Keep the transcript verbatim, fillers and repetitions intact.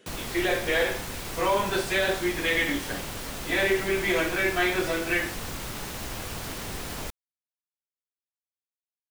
Selected from the cells with negative sign. Here it will be one hundred minus one hundred.